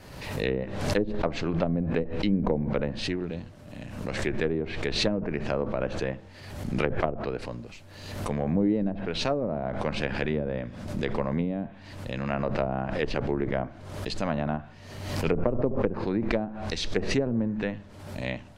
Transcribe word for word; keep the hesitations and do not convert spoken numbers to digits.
Eh, es absolutamente incomprensible eh, los criterios que se han utilizado para este reparto de fondos. Como muy bien ha expresado la Consejería de, de Economía en una nota hecha pública esta mañana, el reparto perjudica especialmente eh,